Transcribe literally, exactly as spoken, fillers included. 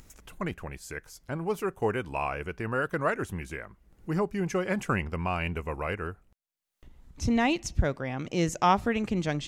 fifth, twenty twenty-six, and was recorded live at the American Writers Museum. We hope you enjoy entering the mind of a writer. Tonight's program is offered in conjunction